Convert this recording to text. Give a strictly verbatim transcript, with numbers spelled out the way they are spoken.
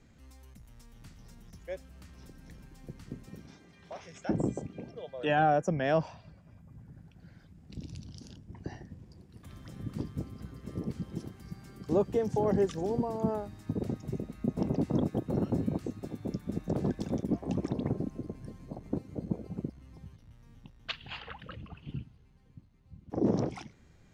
Good. What is that? Yeah, that's a male. Looking for his woman.